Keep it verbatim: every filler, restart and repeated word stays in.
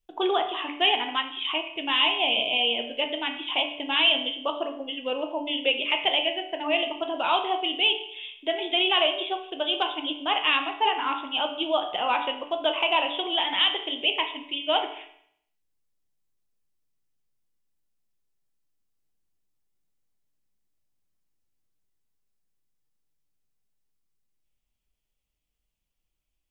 كل وقتي حرفيا، انا ما عنديش حياه اجتماعيه، آه، بجد ما عنديش حياه اجتماعيه، مش بخرج ومش بروح ومش باجي، حتى الاجازه السنويه اللي باخدها بقعدها في البيت. ده مش دليل على اني شخص بغيب عشان يتمرقع مثلا او عشان يقضي وقت او عشان بفضل حاجه على الشغل، لا انا قاعده في البيت عشان في ظرف.